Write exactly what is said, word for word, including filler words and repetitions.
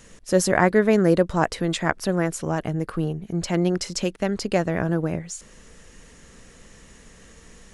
So Sir Agravaine laid a plot to entrap Sir Launcelot and the Queen, intending to take them together unawares.